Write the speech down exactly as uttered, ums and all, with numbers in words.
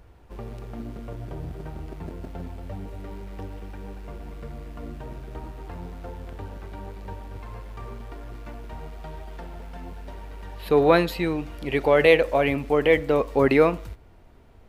So once you recorded or imported the audio,